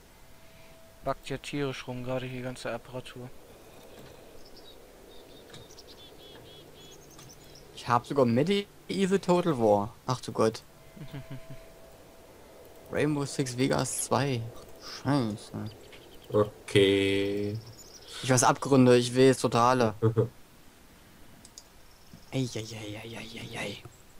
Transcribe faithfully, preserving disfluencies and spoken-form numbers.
Backt ja tierisch rum, gerade die ganze Apparatur. Ich habe sogar Medieval Total War. Ach du Gott. Rainbow Six Vegas zwei. Scheiße. Okay. Ich weiß Abgründe, ich will es totale. Eieieiei.